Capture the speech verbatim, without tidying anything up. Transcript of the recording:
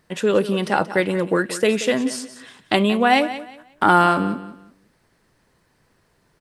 actually looking into upgrading the workstations anyway. Um,